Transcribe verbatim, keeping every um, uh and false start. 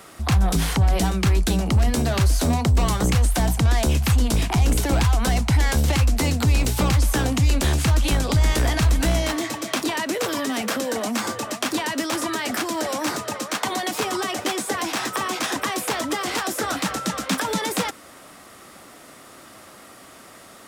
On a flight, I'm breaking windows, smoke bombs, guess that's my team. Angst throughout my perfect degree for some dream. Fucking land, and I've been, yeah, I be losing my cool. Yeah, I be losing my cool. I wanna feel like this, I, I, I set the house on. I wanna set.